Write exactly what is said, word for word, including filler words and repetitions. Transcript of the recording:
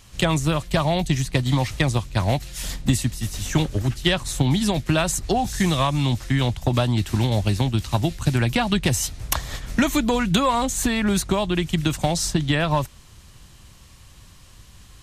quinze heures quarante et jusqu'à dimanche quinze heures quarante. Des substitutions routières sont mises en place. Aucune rame non plus entre Aubagne et Toulon en raison de travaux près de la gare de Cassis. Le football deux un, c'est le score de l'équipe de France hier.